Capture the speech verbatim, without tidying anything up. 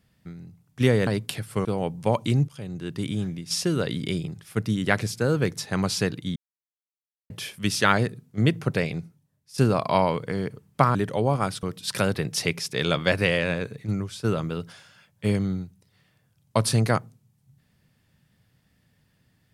bliver jeg ikke kan få over, hvor indprintet det egentlig sidder i en. Fordi jeg kan stadigvæk tage mig selv i, at hvis jeg midt på dagen sidder og øh, bare lidt overrasket skrevet den tekst, eller hvad det er, jeg nu sidder med, øhm, og tænker,